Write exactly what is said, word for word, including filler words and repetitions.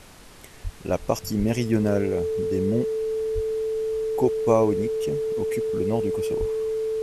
La partie méridionale des monts Kopaonik occupe le nord du Kosovo.